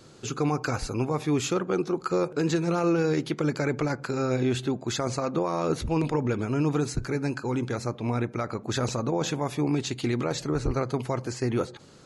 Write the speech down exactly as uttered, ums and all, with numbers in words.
Jucăm acasă. Nu va fi ușor pentru că, în general, echipele care pleacă, eu știu, cu șansa a doua îți pun probleme. Noi nu vrem să credem că Olimpia Satu Mare pleacă cu șansa a doua și va fi un meci echilibrat și trebuie să-l tratăm foarte serios.